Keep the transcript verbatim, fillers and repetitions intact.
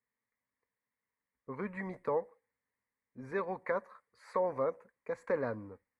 Rue du Mitant, zéro quatre, cent vingt Castellane